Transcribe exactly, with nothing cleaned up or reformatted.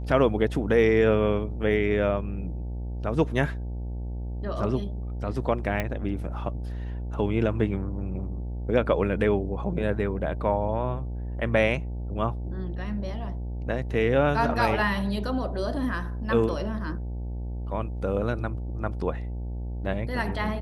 trao đổi một cái chủ đề ờ, về ờm, giáo dục nhá. Rồi, Giáo ok. dục giáo dục con cái, tại vì hầu, hầu như là mình với cả cậu là đều hầu như là đều đã có em bé đúng không? Ừ, có em bé rồi. Đấy, thế ờ, Con dạo cậu này là hình như có một đứa thôi hả? Năm ừ tuổi thôi hả? con tớ là năm năm tuổi. Đấy, Thế là còn trai